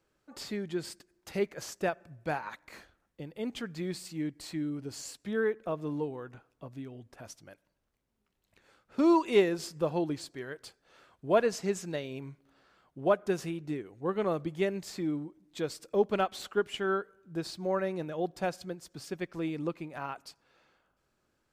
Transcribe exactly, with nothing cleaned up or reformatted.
To just take a step back and introduce you to the Spirit of the Lord of the Old Testament. Who is the Holy Spirit? What is his name? What does he do? We're going to begin to just open up Scripture this morning in the Old Testament, specifically looking at